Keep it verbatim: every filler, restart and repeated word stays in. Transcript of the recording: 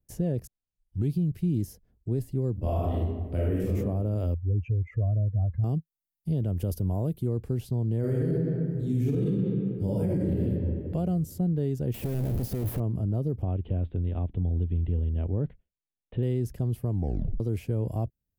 Six, making peace with your body by Rachel Trotta of rachel trotta dot com. And I'm Justin Malik, your personal narrator, usually, well, every day. But on Sundays, I share an episode from another podcast in the Optimal Living Daily Network. Today's comes from another show, Op-